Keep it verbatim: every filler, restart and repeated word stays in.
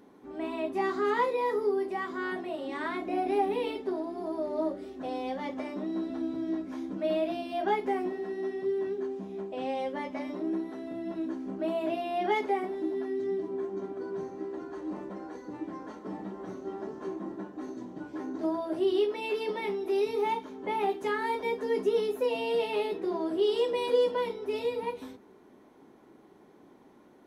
मैं जहाँ रहूँ जहाँ में याद रहे तू, ए वतन मेरे वतन, ए वतन मेरे वतन। तू ही मेरी मंजिल है, पहचान तुझी से, तू ही मेरी मंजिल है।